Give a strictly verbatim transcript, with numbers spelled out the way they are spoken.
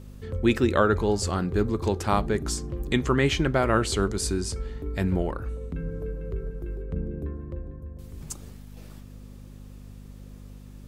weekly articles on biblical topics, information about our services, and more.